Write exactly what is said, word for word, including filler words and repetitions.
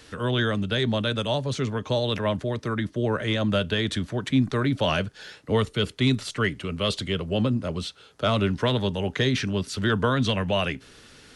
Earlier on the day, Monday, that officers were called at around four thirty-four a.m. that day to fourteen thirty-five North fifteenth Street to investigate a woman that was found in front of the location with severe burns on her body.